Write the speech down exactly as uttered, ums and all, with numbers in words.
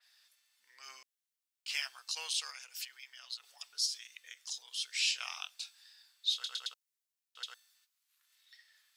move the camera closer. I had a few emails that wanted to see a closer shot. So, so, so